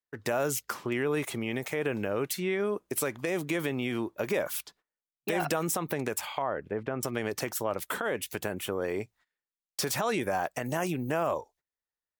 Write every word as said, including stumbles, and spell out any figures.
does clearly communicate a no to you, it's like they've given you a gift. They've yeah. done something that's hard. They've done something that takes a lot of courage potentially to tell you that. And now you know.